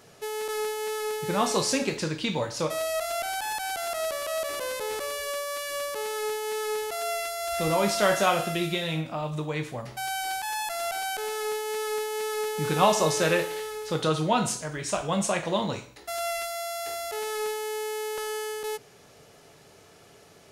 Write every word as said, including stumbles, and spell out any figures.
You can also sync it to the keyboard. So, so it always starts out at the beginning of the waveform. You can also set it so it does once every cycle, one cycle only.